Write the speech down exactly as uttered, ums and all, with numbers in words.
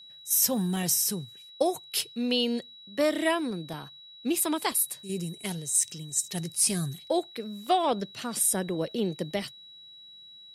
sommarsol och min berömda midsommarfest. Det är din älsklingstradition. Och vad passar då inte bättre